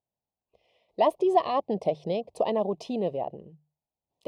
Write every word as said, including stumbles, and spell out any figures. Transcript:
Lass diese Atemtechnik zu einer Routine werden.